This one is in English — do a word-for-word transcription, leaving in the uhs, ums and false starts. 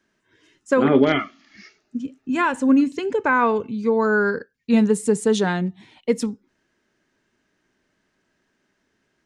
So, oh, wow. Yeah. So when you think about your, you know, this decision, it's